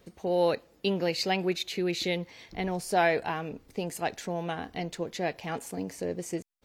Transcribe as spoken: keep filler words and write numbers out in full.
support English language tuition, and also um, things like trauma and torture counselling services.